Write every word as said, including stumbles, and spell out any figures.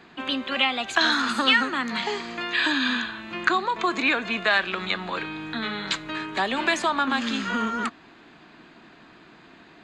Pintura a la exposición, oh. mamá. ¿Cómo podría olvidarlo, mi amor? Mm. Dale un beso a mamá aquí.